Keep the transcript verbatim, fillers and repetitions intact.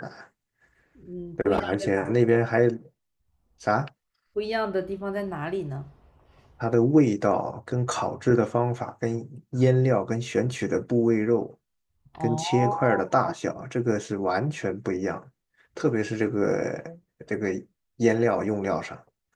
啊，嗯，不一对吧？而且样在哪？那边还啥，不一样的地方在哪里呢？它的味道跟烤制的方法、跟腌料、跟选取的部位肉、跟切块儿的哦，大小，这个是完全不一样。特别是这个这个腌料用料上。